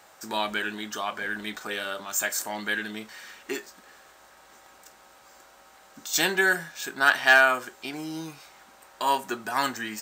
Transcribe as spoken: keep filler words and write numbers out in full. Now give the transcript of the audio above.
ball better than me, draw better than me, play uh, my saxophone better than me. It gender should not have any of the boundaries